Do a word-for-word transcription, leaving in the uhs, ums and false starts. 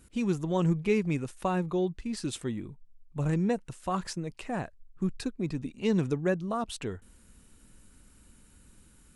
He was the one who gave me the five gold pieces for you. But I met the fox and the cat, who took me to the Inn of the Red Lobster."